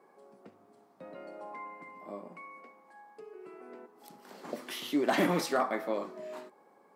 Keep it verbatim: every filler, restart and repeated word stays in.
Oh. Oh shoot, I almost dropped my phone.